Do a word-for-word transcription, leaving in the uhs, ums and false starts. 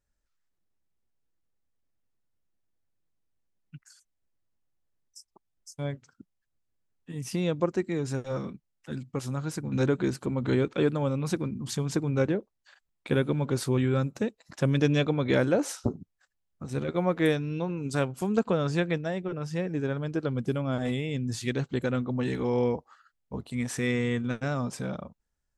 Exacto. Y sí, aparte que, o sea, el personaje secundario que es como que hay, hay uno, bueno, no secun- sí, un secundario, que era como que su ayudante, también tenía como que alas. O sea, era como que no, o sea, fue un desconocido que nadie conocía y literalmente lo metieron ahí y ni siquiera explicaron cómo llegó o quién es él, nada, o sea.